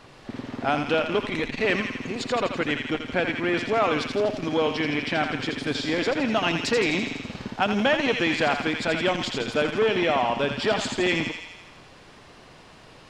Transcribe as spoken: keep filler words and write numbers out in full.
And uh, looking at him, he's got a pretty good pedigree as well. He was fourth in the World Junior Championships this year. He's only nineteen, and many of these athletes are youngsters. They really are. They're just being